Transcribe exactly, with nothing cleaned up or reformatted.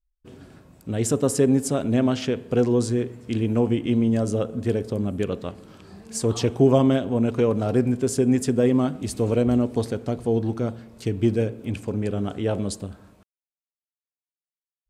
На истата седница немаше предлози или нови имиња за директор на бирото. Се очекуваме во некој од наредните седници да има, истовремено после таква одлука ќе биде информирана јавноста.